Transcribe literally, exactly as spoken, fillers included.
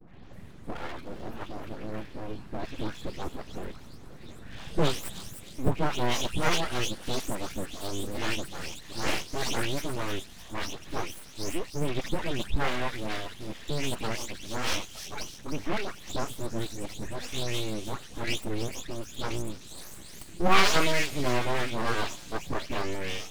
Well, I mean, you know, there's a lot of stuff going on